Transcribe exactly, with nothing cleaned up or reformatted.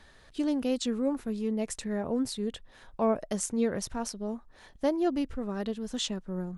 You'll engage a room for you next to your own suite, or as near as possible, then you'll be provided with a chaperone.